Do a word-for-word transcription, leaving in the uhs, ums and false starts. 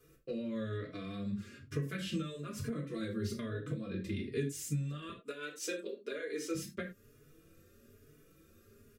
or um, professional NASCAR drivers are a commodity. It's not that simple. There is a spectrum